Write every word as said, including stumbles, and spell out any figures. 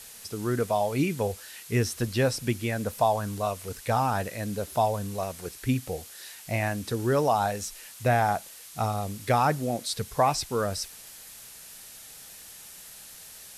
The root of all evil is to just begin to fall in love with God and to fall in love with people, and to realize that um, God wants to prosper us.